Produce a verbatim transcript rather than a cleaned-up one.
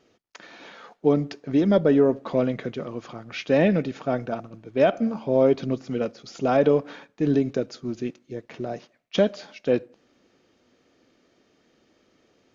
Und wie immer bei Europe Calling könnt ihr eure Fragen stellen und die Fragen der anderen bewerten. Heute nutzen wir dazu Slido. Den Link dazu seht ihr gleich im Chat. Stellt